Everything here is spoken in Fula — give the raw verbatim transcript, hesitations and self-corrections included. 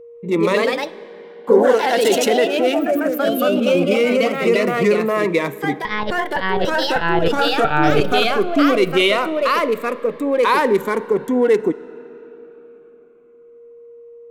di man ko wurata celete e nder hirnaange Afrique Farko Touré jeya Ali Farko Touré Ali Farko Touré ko